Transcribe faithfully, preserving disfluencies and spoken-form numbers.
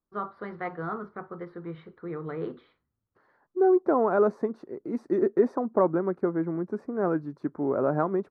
opções veganas para poder substituir o leite? Não, então, ela sente. Esse é um problema que eu vejo muito assim nela, de tipo, ela realmente